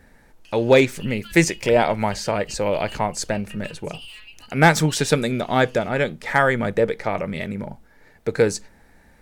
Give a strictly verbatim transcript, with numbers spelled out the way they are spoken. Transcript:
away from me, physically out of my sight, so I can't spend from it as well. And that's also something that I've done. I don't carry my debit card on me anymore because